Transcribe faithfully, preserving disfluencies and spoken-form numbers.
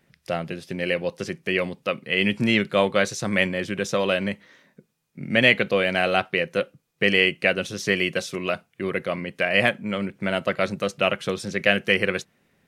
tämä on tietysti neljä vuotta sitten jo, mutta ei nyt niin kaukaisessa menneisyydessä ole, niin meneekö toi enää läpi, että peli ei käytännössä selitä sulle juurikaan mitään. Eihän, no nyt mennään takaisin taas Dark Soulsin, sekään nyt ei hirveästi